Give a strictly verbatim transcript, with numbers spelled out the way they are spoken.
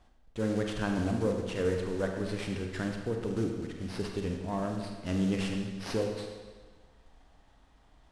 during which time a number of the chariots were requisitioned to transport the loot, which consisted in arms, ammunition, silks,